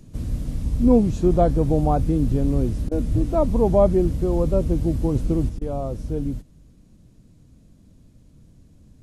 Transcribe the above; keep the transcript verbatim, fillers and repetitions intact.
Nu știu dacă vom atinge noi. Dar probabil că odată cu construcția sălii